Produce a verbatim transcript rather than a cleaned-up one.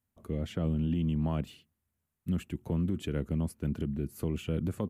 că așa în linii mari, nu știu, conducerea, că nu o să te întreb de Solskjaer, de fapt